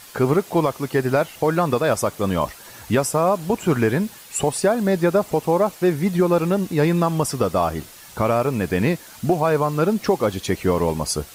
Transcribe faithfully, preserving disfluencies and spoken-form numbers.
Kıvrık kulaklı kediler Hollanda'da yasaklanıyor. Yasağa bu türlerin sosyal medyada fotoğraf ve videolarının yayınlanması da dahil. Kararın nedeni bu hayvanların çok acı çekiyor olması.